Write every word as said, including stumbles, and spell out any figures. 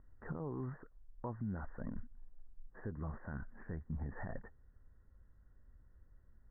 "Coves of nothing," said Larsan, shaking his head.